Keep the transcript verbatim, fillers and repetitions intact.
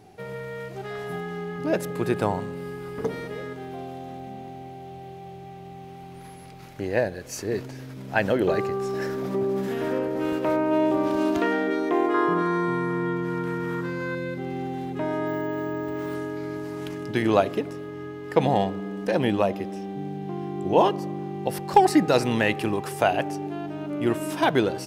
Let's put it on. Yeah, that's it. I know you like it. Do you like it? Come on, tell me you like it. What? Of course it doesn't make you look fat. You're fabulous.